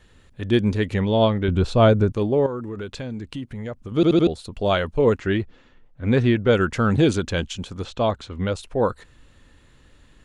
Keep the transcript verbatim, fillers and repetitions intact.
It didn't take him long to decide that the Lord would attend to keeping up the visible supply of poetry, and that he had better turn his attention to the stocks of messed pork.